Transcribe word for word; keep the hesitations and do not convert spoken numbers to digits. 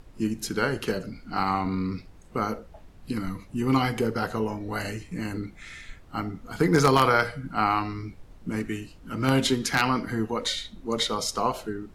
you today, Kevin. Um, but, you know, you and I go back a long way, and um, I think there's a lot of um, maybe emerging talent who watch watch our stuff, who